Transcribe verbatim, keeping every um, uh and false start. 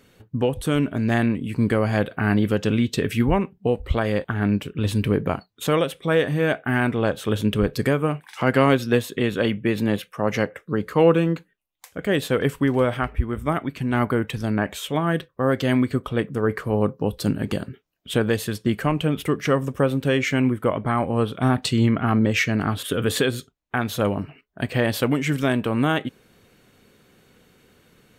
button, and then you can go ahead and either delete it if you want or play it and listen to it back. So let's play it here and let's listen to it together. Hi guys, this is a business project recording. Okay, so if we were happy with that, we can now go to the next slide, where again we could click the record button again. So this is the content structure of the presentation. We've got about us, our team, our mission, our services, and so on. Okay, so once you've then done that,